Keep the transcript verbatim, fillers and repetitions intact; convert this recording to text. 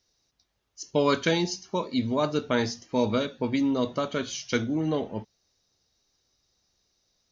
Społeczeństwo i władze państwowe powinny otaczać szczególną opieką